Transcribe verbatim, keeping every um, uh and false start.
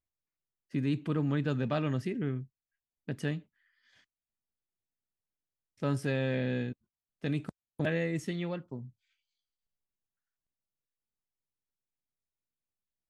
Si te dis puros monitos de palo no sirve, ¿cachai? Entonces, tenéis como área de diseño igual, pues.